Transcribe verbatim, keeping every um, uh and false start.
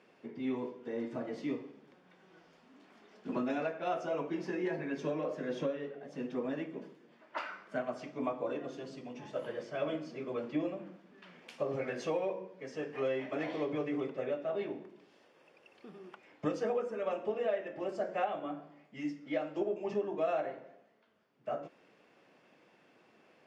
el tío de él falleció. Lo mandan a la casa, a los quince días regresó, se regresó al centro médico, San Francisco de Macorís, no sé si muchos hasta ya saben, siglo veintiuno. Cuando regresó, que se, el médico lo vio, dijo, y todavía está vivo. Pero ese joven se levantó de ahí, después de esa cama, y, y anduvo en muchos lugares, dando